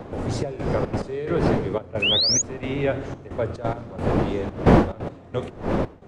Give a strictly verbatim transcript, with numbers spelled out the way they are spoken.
oficial del carnicero es el que va a estar en la carnicería, despachando, atendiendo, ¿no? No